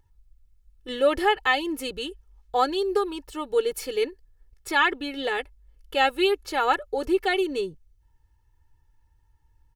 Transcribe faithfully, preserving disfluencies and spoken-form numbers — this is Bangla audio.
লোঢার আইনজীবী অনিন্দ্য মিত্র বলেছিলেন, চার বিড়লার ক্যাভিয়েট চাওয়ার অধিকারই নেই